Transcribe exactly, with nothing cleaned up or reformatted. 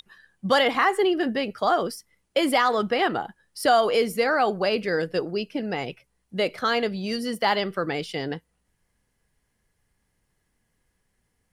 but it hasn't even been close, is Alabama. So is there a wager that we can make that kind of uses that information